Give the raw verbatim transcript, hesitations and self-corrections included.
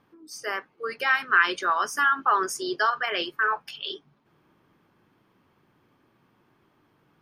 石貝街買左三磅士多啤梨返屋企